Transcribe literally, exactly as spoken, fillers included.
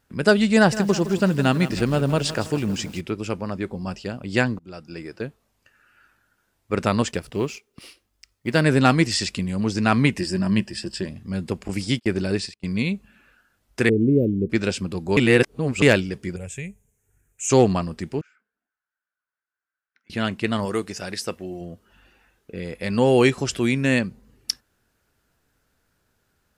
Μετά βγήκε ένας τύπος ο οποίος ήταν δυναμίτης. Εμένα δεν μ' άρεσε καθόλου η μουσική του, έδωσα από ένα-δύο κομμάτια. Youngblood λέγεται. Βρετανός κι αυτός. Ήταν δυναμίτης στη σκηνή όμως, δυναμίτης, δυναμίτης, έτσι. Με το που βγήκε δηλαδή στη σκηνή, τρελή αλληλεπίδραση με τον κόσμο. Τρελή αλληλεπίδραση. Showman ο τύπος. Είχε έναν και έναν ωραίο κιθαρίστα που ε, ενώ ο ήχος του είναι